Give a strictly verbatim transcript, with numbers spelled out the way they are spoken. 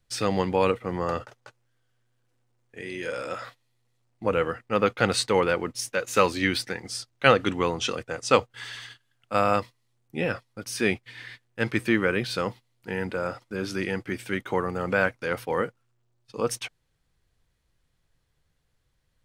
someone bought it from a, a uh, whatever, another kind of store that would that sells used things, kind of like Goodwill and shit like that. So, uh, yeah, let's see, M P three ready. So, and uh, there's the M P three cord on the back there for it. So let's turn.